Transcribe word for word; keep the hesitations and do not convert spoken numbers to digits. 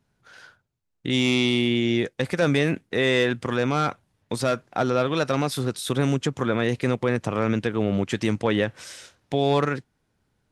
Y es que también eh, el problema, o sea, a lo largo de la trama su- surgen muchos problemas y es que no pueden estar realmente como mucho tiempo allá